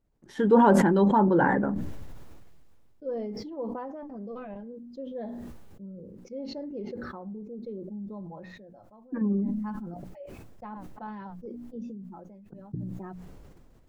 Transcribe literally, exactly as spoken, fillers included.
是多少钱都换不来的。对，其实我发现很多人就是，嗯，其实身体是扛不住这个工作模式的，包括有些人嗯他可能会加班啊，异性条件说要求你加班，